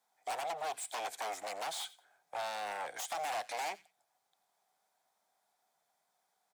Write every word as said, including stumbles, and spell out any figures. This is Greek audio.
Εγώ ήμουν τους τελευταίους μήνες ε, στο Ηρακλή